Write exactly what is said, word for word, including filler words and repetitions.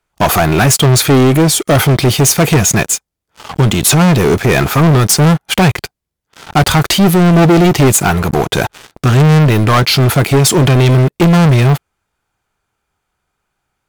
auf ein leistungsfähiges öffentliches Verkehrsnetz. Und die Zahl der Ö Pe En Ve-Nutzer steigt. Attraktive Mobilitätsangebote bringen den deutschen Verkehrsunternehmen immer mehr